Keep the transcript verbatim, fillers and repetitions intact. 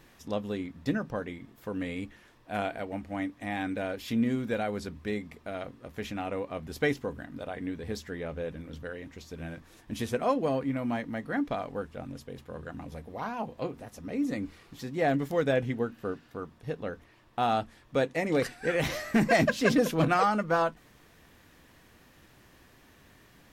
lovely dinner party for me uh, at one point, and uh, she knew that I was a big uh, aficionado of the space program, that I knew the history of it and was very interested in it. And she said, oh, well, you know, my, my grandpa worked on the space program. I was like, wow, oh, that's amazing. She said, yeah, and before that he worked for, for Hitler. Uh, but anyway, it, and she just went on about